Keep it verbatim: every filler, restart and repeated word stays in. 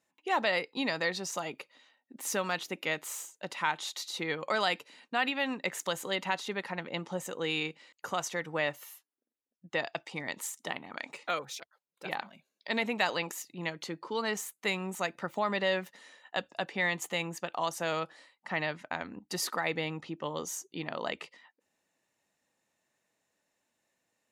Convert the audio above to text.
Yeah, but, you know, there's just, like, so much that gets attached to, or, like, not even explicitly attached to, but kind of implicitly clustered with the appearance dynamic. Oh, sure. Definitely. Yeah. And I think that links, you know, to coolness things like performative a- appearance things, but also kind of um, describing people's, you know, like